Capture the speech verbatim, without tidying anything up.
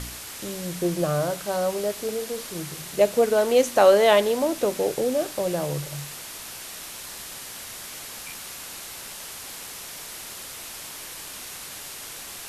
Y pues nada, cada una tiene lo suyo. De acuerdo a mi estado de ánimo, toco una o la otra.